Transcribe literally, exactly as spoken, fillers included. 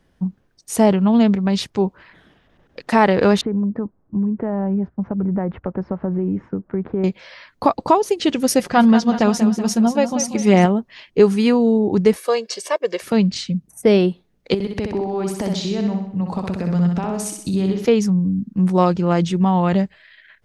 Sério, não lembro, mas, tipo, cara, eu achei muito, muita irresponsabilidade pra pessoa fazer isso, porque qual, qual o sentido de você ficar no mesmo hotel, sendo que você não vai conseguir ver ela? Eu vi o, o Defante, sabe o Defante? Sei. Ele pegou estadia no, no Copacabana Palace e ele fez um, um vlog lá de uma hora